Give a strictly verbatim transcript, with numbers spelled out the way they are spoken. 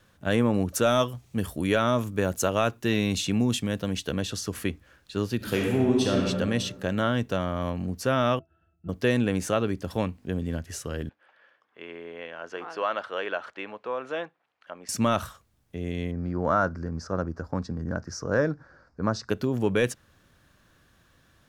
האם המוצר מחויב בהצהרת שימוש מאת המשתמש הסופי. שזאת התחייבות שהמשתמש שקנה את המוצר נותן למשרד הביטחון במדינת ישראל. אז היצואן אחראי להחתים אותו על זה. המסמך מיועד למשרד הביטחון של מדינת ישראל, ומה שכתוב בו בעצם